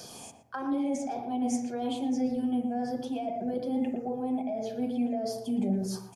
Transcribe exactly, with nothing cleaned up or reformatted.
Under his administration, the university admitted women as regular students.